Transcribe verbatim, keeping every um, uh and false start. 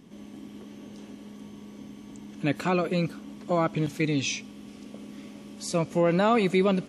and the color ink all up in the finish. So for now, if you want to